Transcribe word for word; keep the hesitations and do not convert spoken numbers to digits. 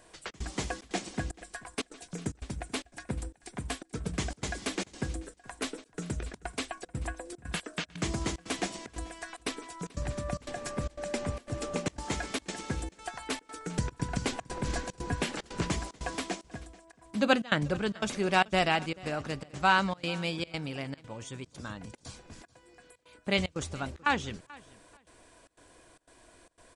Dobar dan, dobrodošli u Radar Radio Beograda dva, moje ime je Milena Božović-Manić. Pre nego što vam kažem